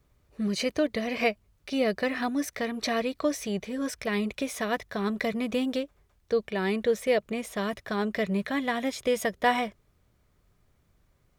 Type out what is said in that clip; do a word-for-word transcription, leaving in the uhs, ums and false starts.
मुझे तो डर है कि अगर हम उस कर्मचारी को सीधे उस क्लाइंट के साथ काम करने देंगे, तो क्लाइंट उसे अपने साथ काम करने का लालच दे सकता है।